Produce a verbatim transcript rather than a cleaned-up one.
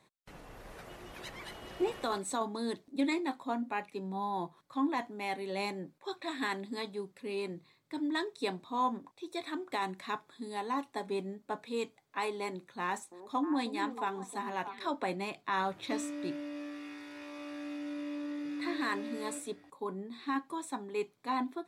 ในตอนเช้ามืดอยู่ในนครบาติมอร์ของรัฐแมริแลนด์พวกทหารเรือยูเครนกำลังเกียมพร้อมที่จะทำการขับเรือลาดตระเวนประเภท Island Class ของหน่วยยามฝั่งสหรัฐเข้าไปในอ่าวแชสปิกทหารเรือสิบคนหากก็สำเร็จการฝึก